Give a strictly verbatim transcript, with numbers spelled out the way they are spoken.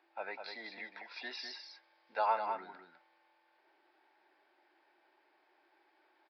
avec qui il eut pour fils Dara Mouloud.